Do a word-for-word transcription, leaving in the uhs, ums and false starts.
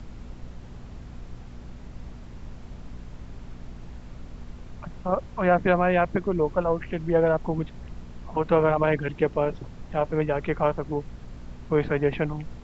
और और या फिर हमारे यहाँ पे कोई लोकल आउटलेट भी अगर आपको कुछ हो तो, अगर हमारे घर के पास यहाँ पे मैं जाके खा सकूँ, कोई सजेशन हो।